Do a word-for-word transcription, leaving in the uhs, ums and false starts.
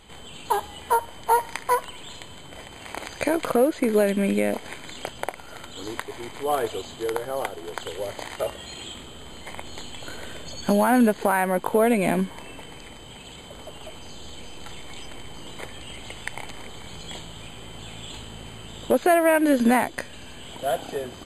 Look how close he's letting me get. When he, if he flies, he'll scare the hell out of you, so watch out. I want him to fly. I'm recording him. What's that around his neck? That's his